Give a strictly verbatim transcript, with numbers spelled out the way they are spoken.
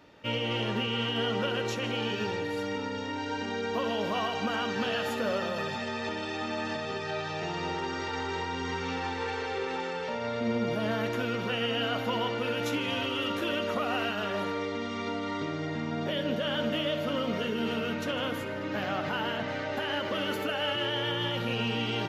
In the chains, oh, of my master, I could laugh or but you could cry, and I never knew just how high I was flying.